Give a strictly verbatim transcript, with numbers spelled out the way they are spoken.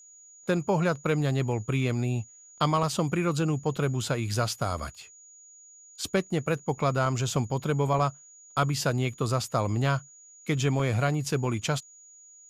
Ten pohľad pre mňa nebol príjemný a mala som prirodzenú potrebu sa ich zastávať. Spätne predpokladám, že som potrebovala, aby sa niekto zastal mňa, keďže moje hranice boli často